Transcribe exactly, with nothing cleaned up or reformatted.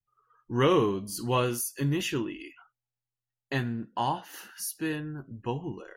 Rhodes was initially an off-spin bowler.